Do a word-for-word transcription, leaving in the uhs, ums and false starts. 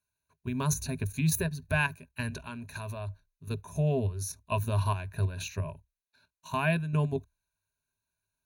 we must take a few steps back and uncover the cause of the high cholesterol. Higher than normal